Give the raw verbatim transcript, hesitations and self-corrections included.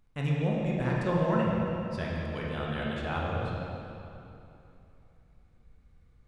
And he won't be back till morning, sang the boy down there in the shadows.